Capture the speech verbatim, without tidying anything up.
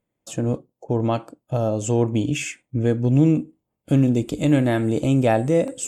kurmak zor bir iş ve bunun önündeki en önemli engel de